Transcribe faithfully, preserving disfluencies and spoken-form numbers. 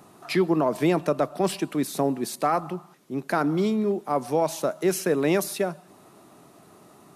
Artigo noventa da Constituição do Estado, encaminho a Vossa Excelência